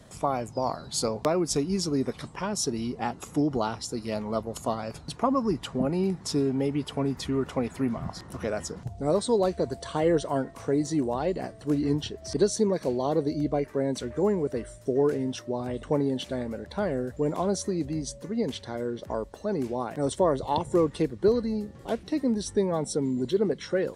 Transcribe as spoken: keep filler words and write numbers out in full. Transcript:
five bar. So I would say easily the capacity at full blast, again level five, is probably twenty to maybe twenty-two or twenty-three miles. Okay, that's it. Now I also like that the tires aren't crazy wide at three inches. It does seem like a lot of the e-bike brands are going with a four inch wide, twenty inch diameter tire, when honestly these three inch tires are plenty wide. Now as far as off-road capability, I've taken this thing on some legitimate trails.